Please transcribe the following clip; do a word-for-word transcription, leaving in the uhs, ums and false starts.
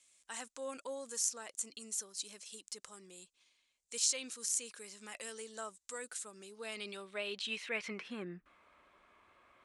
I have borne all the slights and insults you have heaped upon me. The shameful secret of my early love broke from me when, in your rage, you threatened him.